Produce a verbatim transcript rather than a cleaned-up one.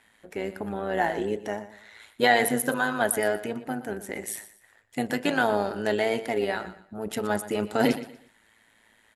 quede como doradita. Y a veces toma demasiado tiempo, entonces siento que no, no le dedicaría mucho más tiempo del